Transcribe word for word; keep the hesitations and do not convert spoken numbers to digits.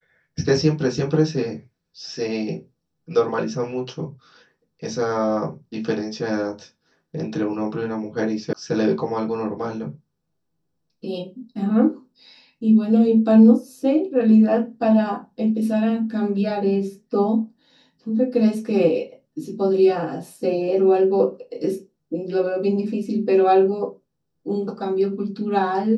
Es que siempre, siempre se, se normaliza mucho esa diferencia de edad entre un hombre y una mujer y se, se le ve como algo normal, ¿no? Sí, ajá. Y bueno, y para, no sé, en realidad, para empezar a cambiar esto, ¿tú qué crees que se podría hacer o algo? Es, lo veo bien difícil, pero algo, un cambio cultural